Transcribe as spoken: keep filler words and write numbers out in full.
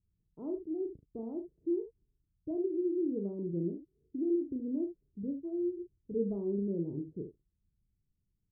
out late پاس چھُ تَمہِ وِزِ یِوان دِنہٕ ییٚلہِ ٹیٖمس دِفٲعی رِباوُنٛڈ میلان چھُ